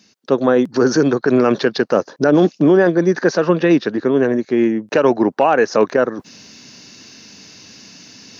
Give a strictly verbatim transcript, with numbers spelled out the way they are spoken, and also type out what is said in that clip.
tocmai văzând-o când l-am cercetat. Dar nu, nu ne-am gândit că se ajunge aici, adică nu ne-am gândit că e chiar o grupare sau chiar...